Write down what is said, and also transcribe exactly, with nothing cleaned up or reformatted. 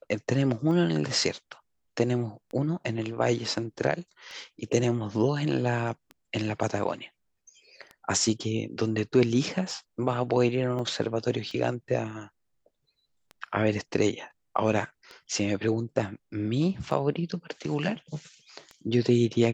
eh, tenemos uno en el desierto, tenemos uno en el Valle Central y tenemos dos en la, en la Patagonia. Así que donde tú elijas vas a poder ir a un observatorio gigante a, a ver estrellas. Ahora, si me preguntas mi favorito particular, yo te diría